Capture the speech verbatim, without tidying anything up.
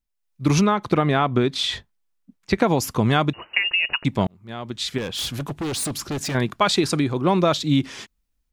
drużyna, która miała być ciekawostką, miała być ekipą, miała być, wiesz, wykupujesz subskrypcję na League Passie i sobie ich oglądasz i